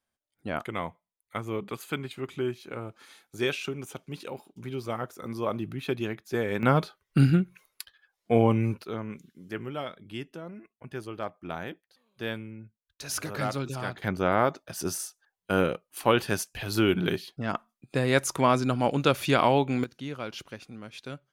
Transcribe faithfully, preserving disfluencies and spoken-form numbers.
Ja. Genau. Also, das finde ich wirklich, äh, sehr schön. Das hat mich auch, wie du sagst, an so an die Bücher direkt sehr erinnert. Mhm. Und, ähm, der Müller geht dann und der Soldat bleibt, denn Das ist der gar kein Soldat ist gar Soldat. kein Soldat. Es ist, äh, Foltest persönlich. Ja, der jetzt quasi noch mal unter vier Augen mit Geralt sprechen möchte.